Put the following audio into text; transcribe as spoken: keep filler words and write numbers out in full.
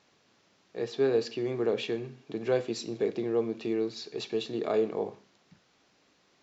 as well as killing production the drive is impacting raw materials especially iron ore